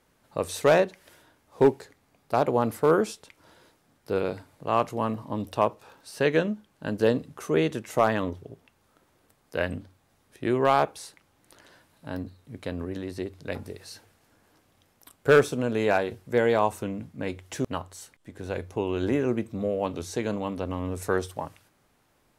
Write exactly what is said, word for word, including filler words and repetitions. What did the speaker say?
of thread, hook that one first, the large one on top second, and then create a triangle. Then few wraps, and you can release it like this. Personally, I very often make two knots because I pull a little bit more on the second one than on the first one.